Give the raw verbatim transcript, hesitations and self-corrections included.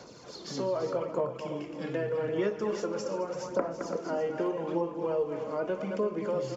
So I got cocky, and then when year two semester one starts, I don't work well with other people because